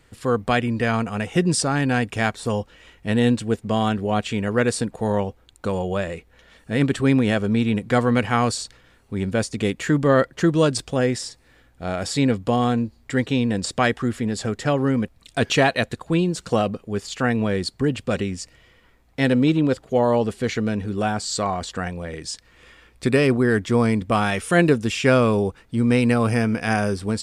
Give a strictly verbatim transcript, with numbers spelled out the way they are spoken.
for biting down on a hidden cyanide capsule and ends with Bond watching a reticent Quarrel go away. In between, we have a meeting at Government House. We investigate True, Bar- True Blood's place, uh, a scene of Bond drinking and spy-proofing his hotel room, a chat at the Queen's Club with Strangway's bridge buddies, and a meeting with Quarrel, the fisherman who last saw Strangways. Today, we're joined by friend of the show. You may know him as Winston